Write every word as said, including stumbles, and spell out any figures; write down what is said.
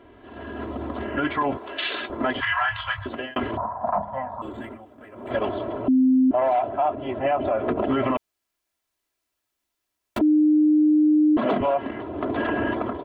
Neutral. Make sure your range selector's down. Cancel the signal. Speed up kettles. Alright, half gears now, so moving on.